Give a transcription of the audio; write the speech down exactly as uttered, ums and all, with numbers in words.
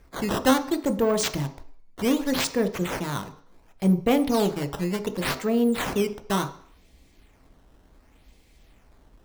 She stopped at the doorstep, drew her skirts aside, and bent over to look at the strange shaped box.